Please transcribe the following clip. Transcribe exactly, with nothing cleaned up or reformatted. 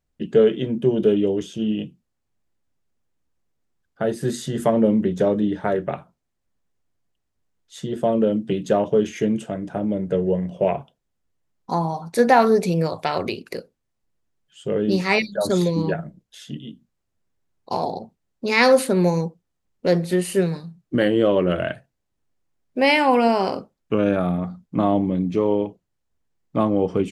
一个印度的游戏，还是西方人比较厉害吧？西方人比较会宣传他们的文化，哦，这倒是挺有道理的。所以你还有什么？洋西哦，你还有什么冷知识吗？没有了欸。没有了。对啊，那我们就让我回去。